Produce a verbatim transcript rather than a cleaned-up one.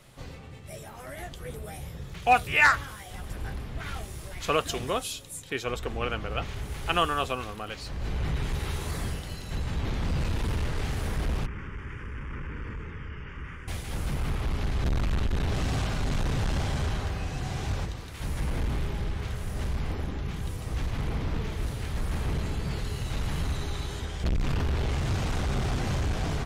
They are everywhere. ¡Hostia! ¿Son los chungos? Sí, son los que muerden, ¿verdad? Ah, no, no, no, son los normales.